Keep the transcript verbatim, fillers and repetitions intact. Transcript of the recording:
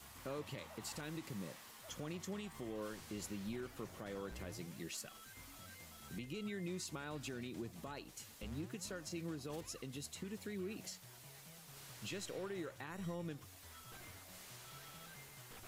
Okay, it's time to commit. twenty twenty-four is the year for prioritizing yourself. Begin your new smile journey with Byte, and you could start seeing results in just two to three weeks. Just order your at-home and